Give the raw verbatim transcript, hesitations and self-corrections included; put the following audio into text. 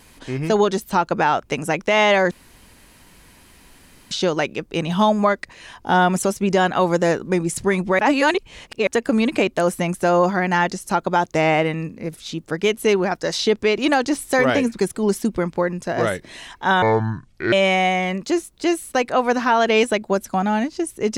Mm-hmm. So we'll just talk about things like that, or she'll like if any homework um, is supposed to be done over the maybe spring break. You only get to communicate those things. So her and I just talk about that. And if she forgets it, we have to ship it. You know, just certain right. things because school is super important to us. Right. Um, um, and just just like over the holidays, like what's going on. It's just it. Just